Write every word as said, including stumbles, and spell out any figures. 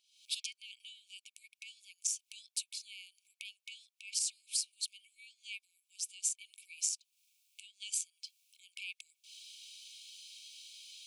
He did not know that the brick buildings, built to plan, were being built by serfs whose manorial labor was thus increased, though lessened, on paper.